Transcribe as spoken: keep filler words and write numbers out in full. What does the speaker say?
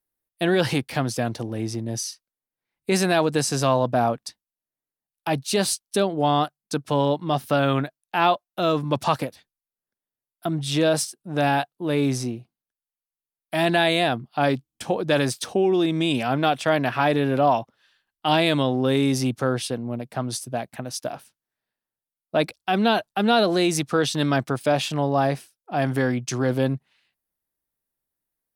And really, it comes down to laziness. Isn't that what this is all about? I just don't want to pull my phone out of my pocket. I'm just that lazy. And I am. I to- that is totally me. I'm not trying to hide it at all. I am a lazy person when it comes to that kind of stuff. Like, I'm not I'm not a lazy person in my professional life. I'm very driven.